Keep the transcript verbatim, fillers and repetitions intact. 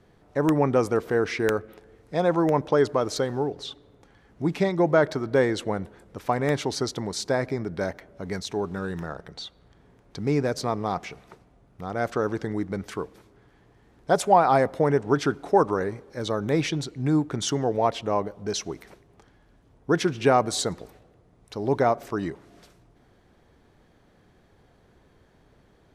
Everyone does their fair share, and everyone plays by the same rules. We can't go back to the days when the financial system was stacking the deck against ordinary Americans. To me, that's not an option, not after everything we've been through. That's why I appointed Richard Cordray as our nation's new consumer watchdog this week. Richard's job is simple: to look out for you.